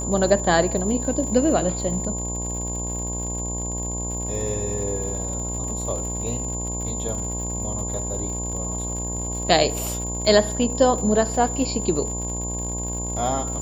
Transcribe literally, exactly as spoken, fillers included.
Monogatari, che non mi ricordo dove va l'accento. Eh, non lo so, Genja Monogatari, non lo so. Ok, e l'ha scritto Murasaki Shikibu. Ah,